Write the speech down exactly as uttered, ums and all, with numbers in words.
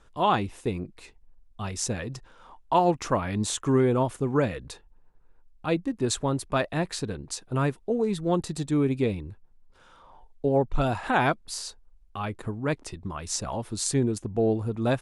I think, I said, I'll try and screw it off the red. I did this once by accident, and I've always wanted to do it again. Or perhaps, I corrected myself as soon as the ball had left